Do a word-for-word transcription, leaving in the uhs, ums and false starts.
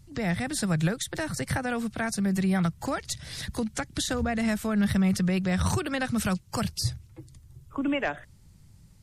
Berg hebben ze wat leuks bedacht. Ik ga daarover praten met Rianne Kort, contactpersoon bij de hervormde gemeente Beekbergen. Goedemiddag, mevrouw Kort. Goedemiddag.